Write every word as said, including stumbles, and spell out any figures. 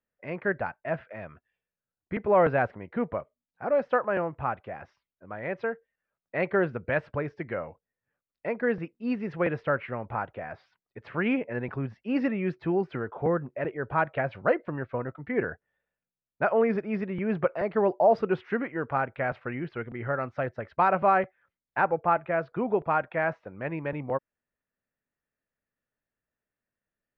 anchor dot f m. People are always asking me, Koopa, how do I start my own podcast? And my answer, Anchor is the best place to go. Anchor is the easiest way to start your own podcast. It's free, and it includes easy-to-use tools to record and edit your podcast right from your phone or computer. Not only is it easy to use, but Anchor will also distribute your podcast for you so it can be heard on sites like Spotify, Apple Podcasts, Google Podcasts, and many, many more.